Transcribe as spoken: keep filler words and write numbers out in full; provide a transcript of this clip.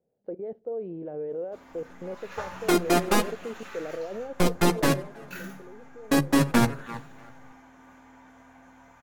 y esto, y la verdad, pues no sé qué hacer, le digo, a ver qué hiciste, la regañas, la regañas,